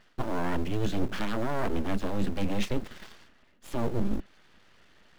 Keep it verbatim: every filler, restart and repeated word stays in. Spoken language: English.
or abusing power. I mean, that's always a big issue. So